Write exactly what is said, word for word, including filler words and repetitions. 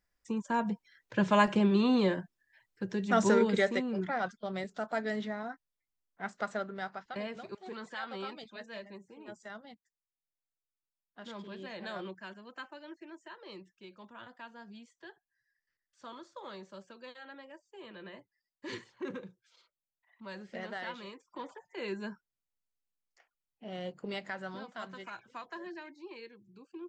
assim, sabe? Pra falar que é minha, que eu tô de Nossa, eu boa, queria ter assim. comprado. Pelo menos tá pagando já as parcelas do meu apartamento. É, Não fi- o tem financiamento, totalmente, pois mas é, tem pensei nisso. financiamento. Acho Não, pois que é. Não, era. no caso eu vou estar pagando financiamento, porque comprar uma casa à vista só no sonho, só se eu ganhar na Mega Sena, né? Mas o Verdade. financiamento, com certeza. É, com minha casa Não, montada do falta, jeito fa- que eu falta quero. arranjar o dinheiro do